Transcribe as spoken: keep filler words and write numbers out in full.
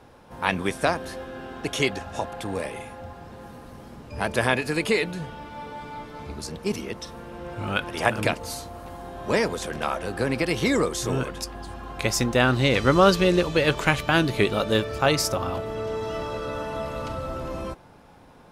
And with that, the kid hopped away. Had to hand it to the kid. He was an idiot, right, but he had um, guts. Where was Hernada going to get a hero sword? Right. Guessing down here. Reminds me a little bit of Crash Bandicoot, like the play style.